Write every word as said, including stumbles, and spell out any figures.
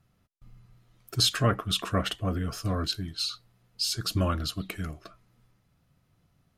The strike was crushed by the authorities; six miners were killed.